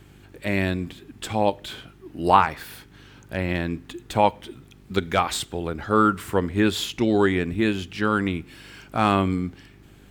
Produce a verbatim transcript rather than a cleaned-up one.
and talked life and talked the gospel and heard from his story and his journey. Um,